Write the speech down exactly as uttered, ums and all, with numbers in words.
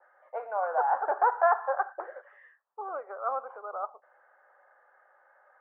Ignore that. Oh my god, I want to cut that off.